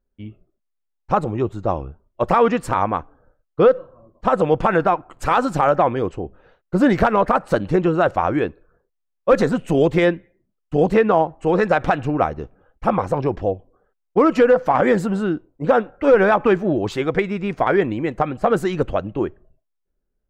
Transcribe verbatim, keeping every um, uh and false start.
他怎么又知道了？哦，他会去查嘛？可是他怎么判得到？查是查得到，没有错。可是你看哦，他整天就是在法院，而且是昨天，昨天哦，昨天才判出来的，他马上就 po。我就觉得法院是不是？你看，对了要对付我，写个 P T T， 法院里面他们他们是一个团队，